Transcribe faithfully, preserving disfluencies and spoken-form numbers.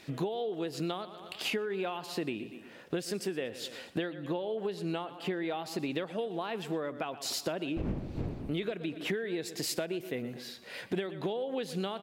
goal was not curiosity. Listen to this. Their goal was not curiosity. Their whole lives were about study. And you got to be curious to study things. But their goal was not